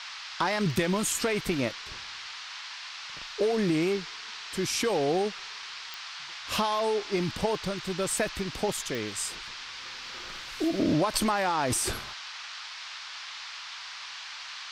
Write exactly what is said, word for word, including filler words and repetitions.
I am demonstrating it only to show how important the setting posture is. Watch my eyes.